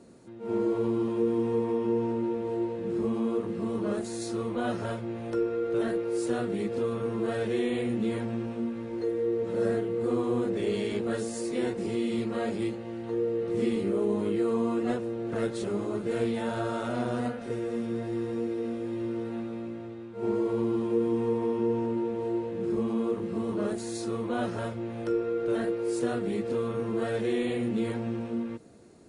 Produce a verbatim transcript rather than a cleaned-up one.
भूर्भुवस्सुवः तत्सवितुर्वरेण्यम् भर्गो देवस्य धीमहि धियो यो नः प्रचोदयात्। भूर्भुवस्सुवः तत्सवितुर्वरेण्यम्